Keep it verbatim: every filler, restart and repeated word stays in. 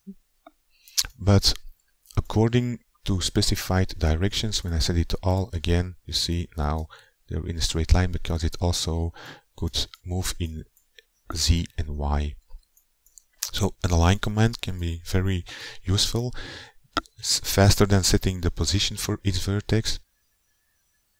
But according to specified directions, when I set it to all again, you see now they're in a straight line because it also could move in Z and Y. So an align command can be very useful. It's faster than setting the position for each vertex.